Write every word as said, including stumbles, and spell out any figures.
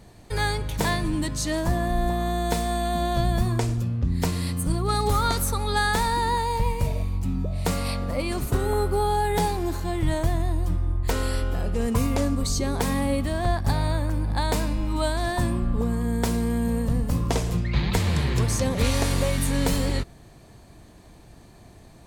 难看的真，自问我从来没有负过任何人，那个女人不想爱的安安稳稳，我想一辈子